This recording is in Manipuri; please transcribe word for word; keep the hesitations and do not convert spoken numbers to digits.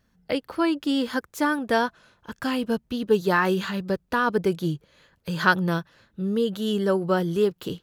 ꯑꯩꯈꯣꯏꯒꯤ ꯍꯛꯆꯥꯡꯗ ꯑꯀꯥꯏꯕ ꯄꯤꯕ ꯌꯥꯏ ꯍꯥꯏꯕ ꯇꯥꯕꯗꯒꯤ ꯑꯩꯍꯥꯛꯅ ꯃꯦꯒꯤ ꯂꯧꯕ ꯂꯦꯞꯈꯤ ꯫